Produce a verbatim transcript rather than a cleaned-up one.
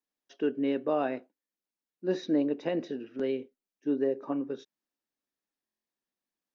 stood nearby, listening attentively to their conversation.